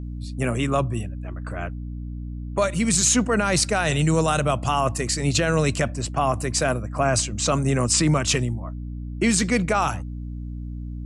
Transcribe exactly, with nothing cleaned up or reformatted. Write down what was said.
You know, he loved being a Democrat. But he was a super nice guy, and he knew a lot about politics, and he generally kept his politics out of the classroom, something you don't see much anymore. He was a good guy.